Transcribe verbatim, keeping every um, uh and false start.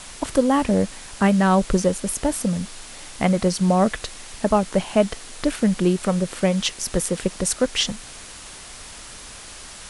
Of the latter, I now possess a specimen, and it is marked about the head differently from the French specific description.